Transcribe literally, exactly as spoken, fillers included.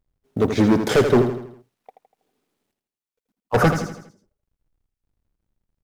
Donc j'y vais très tôt. En fait,